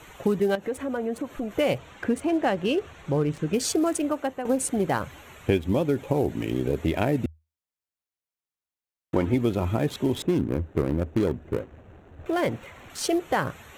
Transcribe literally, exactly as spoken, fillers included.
고등학교 삼 학년 소풍 때 그 생각이 머릿속에 심어진 것 같다고 했습니다. His mother told me that the idea when he was a high school senior during a field trip. Plant, 심다.